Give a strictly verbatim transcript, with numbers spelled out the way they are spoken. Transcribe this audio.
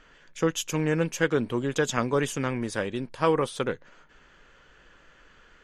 숄츠 총리는 최근 독일제 장거리 순항 미사일인 타우러스를